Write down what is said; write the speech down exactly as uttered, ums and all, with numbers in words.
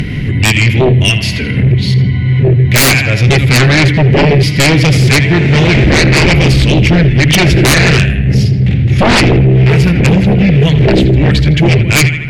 Medieval monsters. Gasp as a nefarious baboon steals a sacred relic out of a sultry witch's hands. Fright as an elderly monk is forced into a night